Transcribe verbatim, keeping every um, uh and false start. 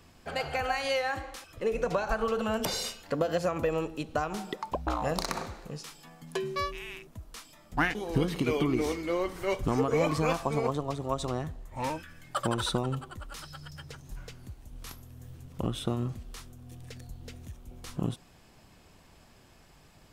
Tekan aja ya. Ini kita bakar dulu teman-teman. Kita bakar sampai hitam, kan? Yes. Terus kita tulis nomornya di sana kosong kosong kosong kosong ya. Kosong kosong.